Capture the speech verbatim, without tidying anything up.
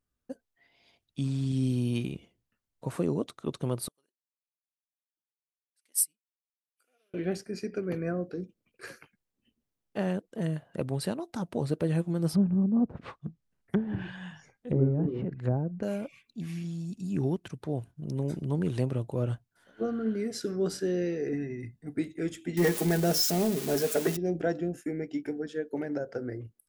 E. Qual foi o outro? Que outro que eu mandei? Esqueci. Eu já esqueci também, nem anotei. É, é, é bom você anotar, pô. Você pede recomendação, não anota, pô. É, a chegada e, e outro, pô. Não, não me lembro agora. Falando nisso, você. Eu, pe- eu te pedi recomendação, mas eu acabei de lembrar de um filme aqui que eu vou te recomendar também.